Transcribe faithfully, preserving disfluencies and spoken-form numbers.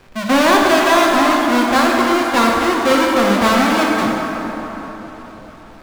ઘણા પ્રકારના વૃત્તાંતની સાથે કોઈ સંતાન નથી.